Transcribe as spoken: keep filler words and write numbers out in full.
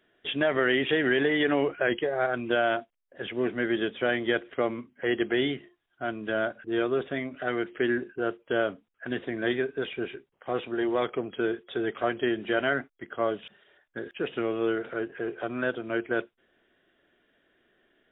It's never easy, really, you know, like, and uh, I suppose maybe to try and get from A to B. And uh, the other thing, I would feel that uh, anything like this was possibly welcome to, to the county in general, because it's just another uh, inlet and outlet